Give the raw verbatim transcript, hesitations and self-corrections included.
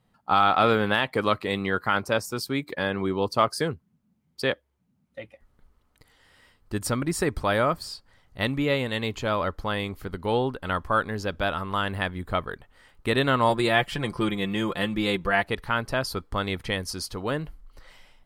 Uh, other than that, good luck in your contest this week, and we will talk soon. See ya. Take care. Did somebody say playoffs? N B A and N H L are playing for the gold, and our partners at BetOnline have you covered. Get in on all the action, including a new N B A bracket contest with plenty of chances to win.